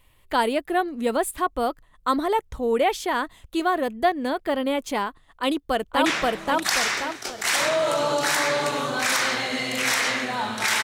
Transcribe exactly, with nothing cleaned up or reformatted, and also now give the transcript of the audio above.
कार्यक्रम व्यवस्थापक आम्हाला थोड्याशा किंवा रद्द न करण्याच्या आणि परताव परताव परताव